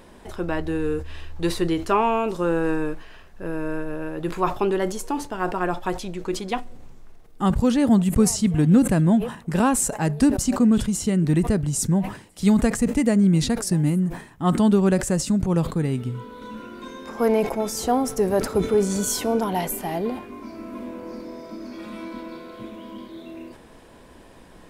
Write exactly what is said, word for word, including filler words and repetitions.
Bah de, de se détendre, euh, euh, de pouvoir prendre de la distance par rapport à leur pratique du quotidien. Un projet rendu possible notamment grâce à deux psychomotriciennes de l'établissement qui ont accepté d'animer chaque semaine un temps de relaxation pour leurs collègues. Prenez conscience de votre position dans la salle.